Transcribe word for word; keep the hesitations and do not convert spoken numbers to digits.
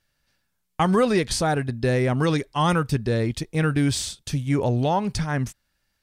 I'm really excited today. I'm really honored today to introduce to you a longtime